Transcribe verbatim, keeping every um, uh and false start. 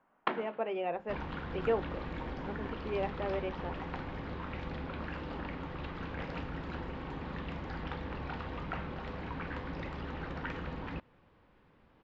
sea para llegar a ser de Joker. No sé si tú llegaste a ver esa.